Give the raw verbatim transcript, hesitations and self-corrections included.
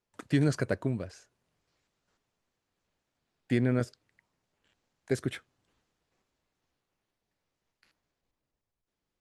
Tiene unas catacumbas. Tiene unas... Te escucho.